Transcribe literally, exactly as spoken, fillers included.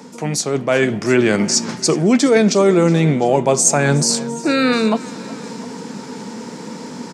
Sponsored by Brilliant. So, would you enjoy learning more about science? Hmm.